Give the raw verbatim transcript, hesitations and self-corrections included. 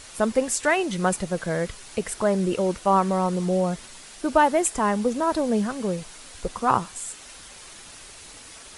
"Something strange must have occurred," exclaimed the old farmer on the moor, who by this time was not only hungry, but cross.